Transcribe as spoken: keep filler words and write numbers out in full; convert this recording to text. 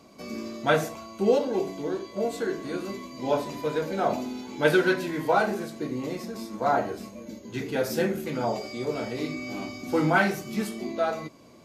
Mas todo locutor, com certeza, gosta de fazer a final. Mas eu já tive várias experiências, várias, de que a semifinal que eu narrei foi mais disputada.